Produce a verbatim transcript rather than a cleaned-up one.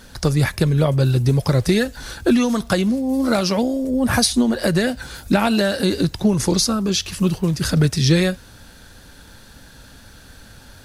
تقتضي أحكام اللعبة الديمقراطية. اليوم نقيموا ونراجعوا ونحسنوا من الأداء، لعل تكون فرصة باش كيف ندخلوا الانتخابات الجاية